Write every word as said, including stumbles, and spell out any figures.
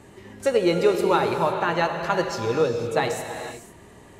这个研究出来以后，大家他的结论不在